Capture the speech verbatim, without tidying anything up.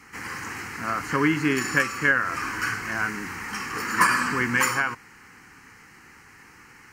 uh, so easy to take care of. And yes, we may have